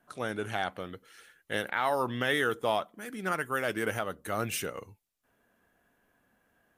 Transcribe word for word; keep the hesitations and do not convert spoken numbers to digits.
Parkland had happened, and our mayor thought maybe not a great idea to have a gun show.